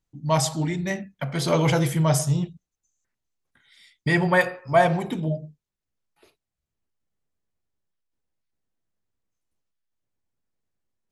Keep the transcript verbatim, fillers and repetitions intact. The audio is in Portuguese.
masculino, né? A pessoa gosta de filme assim, mesmo, mas, mas é muito bom.